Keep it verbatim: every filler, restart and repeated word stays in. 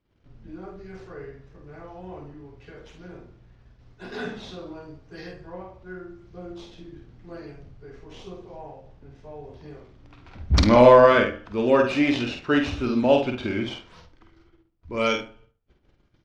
Do not be afraid. From now on you will catch men. So when they had brought their boats to land, they forsook all and followed him. All right. The Lord Jesus preached to the multitudes, but